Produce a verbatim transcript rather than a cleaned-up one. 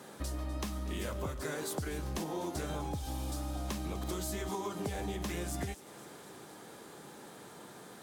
Я покаюсь пред Богом, но кто сегодня не без греха?